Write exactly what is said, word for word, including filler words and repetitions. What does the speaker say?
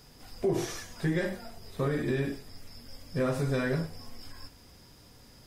उफ, ठीक है, सॉरी, ये यहाँ से जाएगा।